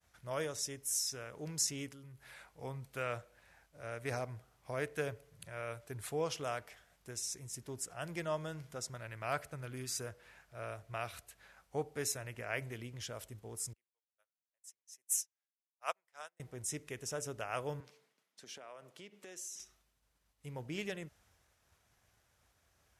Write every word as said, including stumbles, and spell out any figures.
Neuersitz äh, umsiedeln. Und äh, wir haben heute äh, den Vorschlag des Instituts angenommen, dass man eine Marktanalyse äh, macht, ob es eine geeignete Liegenschaft in Bozen gibt, wo man einen einzigen Sitz haben kann. Im Prinzip geht es also darum, zu schauen, gibt es Immobilien im